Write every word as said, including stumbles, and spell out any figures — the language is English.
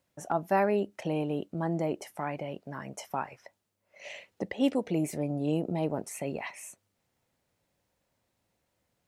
are very clearly Monday to Friday, nine to five. The people pleaser in you may want to say yes.